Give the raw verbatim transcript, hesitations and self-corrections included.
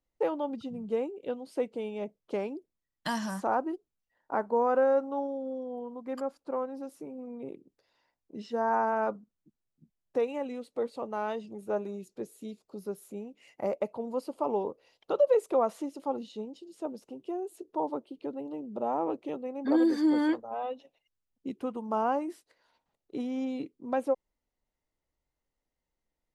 Não sei o nome de ninguém, eu não sei quem é quem, Aham. sabe? Agora no, no Game of Thrones, assim, já tem ali os personagens ali específicos, assim. É, é como você falou. Toda vez que eu assisto, eu falo, gente do céu, mas quem que é esse povo aqui que eu nem lembrava, que eu nem lembrava desse Uhum. personagem e tudo mais. E, mas eu